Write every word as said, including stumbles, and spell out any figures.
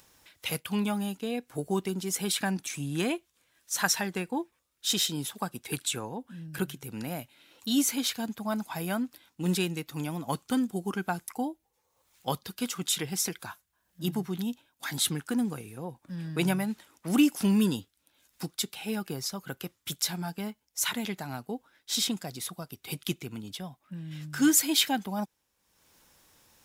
대통령에게 보고된 지 세 시간 뒤에 사살되고 시신이 소각이 됐죠. 음. 그렇기 때문에 이 세 시간 동안 과연 문재인 대통령은 어떤 보고를 받고 어떻게 조치를 했을까? 이 부분이 관심을 끄는 거예요. 음. 왜냐하면 우리 국민이 북측 해역에서 그렇게 비참하게 살해를 당하고 시신까지 소각이 됐기 때문이죠. 음. 그 세 시간 동안